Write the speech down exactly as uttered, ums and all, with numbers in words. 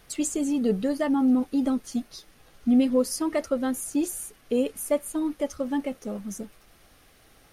Je suis saisie de deux amendements identiques, numéros cent quatre-vingt-six et sept cent quatre-vingt-quatorze.